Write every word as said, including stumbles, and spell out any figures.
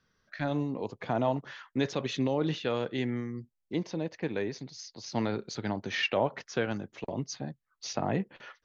kann oder keine Ahnung. Und jetzt habe ich neulich ja im Internet gelesen, dass das so eine sogenannte stark zerrende Pflanze sei.